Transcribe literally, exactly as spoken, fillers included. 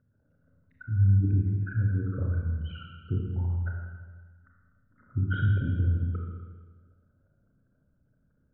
Nobody ever finds the one who set it up.